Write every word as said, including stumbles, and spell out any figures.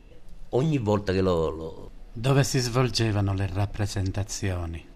Ogni volta che lo, lo... Dove si svolgevano le rappresentazioni?